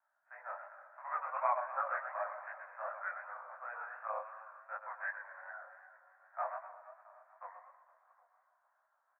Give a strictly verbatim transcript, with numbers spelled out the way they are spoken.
senere, så begyndte der bare at blive taget rigtig mange kendelser og løbende, og så ender de så med at få væk sammen, som